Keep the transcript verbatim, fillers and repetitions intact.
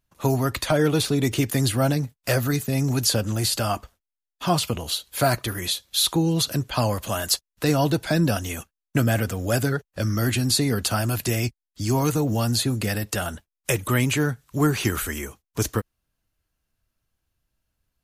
who work tirelessly to keep things running, everything would suddenly stop. Hospitals, factories, schools, and power plants, they all depend on you. No matter the weather, emergency, or time of day, you're the ones who get it done. At Grainger, we're here for you with